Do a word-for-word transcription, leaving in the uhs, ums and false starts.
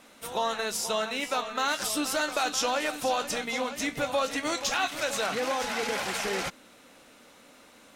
افغانستانی و مخصوصا بچه های فاطمیون تیپ فاطمیون کف بزن یه بار دیگه بفرسته